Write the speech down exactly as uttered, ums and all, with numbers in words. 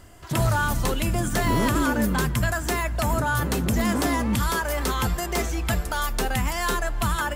छोरा सॉलिड से हार ताकड़ से टोरा नीचे से थार हाथ देसी कट्टा कर है यार पार।